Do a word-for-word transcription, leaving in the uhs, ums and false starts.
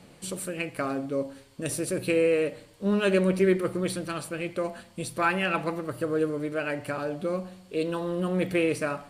soffrire il caldo, nel senso che uno dei motivi per cui mi sono trasferito in Spagna era proprio perché volevo vivere al caldo e non, non mi pesa